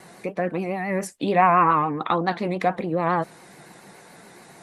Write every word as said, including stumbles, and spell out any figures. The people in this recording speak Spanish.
¿Qué tal mi idea es ir a, a una clínica privada?